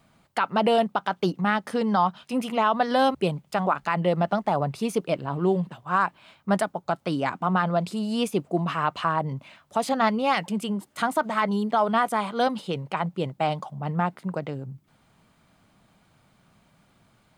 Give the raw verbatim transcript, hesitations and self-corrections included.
กลับมาเดินปกติมากขึ้นเนาะจริงๆแล้วมันเริ่มเปลี่ยนจังหวะการเดินมาตั้งแต่วันที่สิบเอ็ดแล้วลุงแต่ว่ามันจะปกติอะประมาณวันที่ยี่สิบกุมภาพันธ์เพราะฉะนั้นเนี่ยจริงๆทั้งสัปดาห์นี้เราน่าจะเริ่มเห็นการเปลี่ยนแปลงของมันมากขึ้นกว่าเดิม